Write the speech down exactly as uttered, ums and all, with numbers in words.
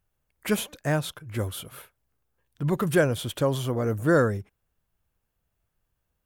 Just ask Joseph. The book of Genesis tells us about a very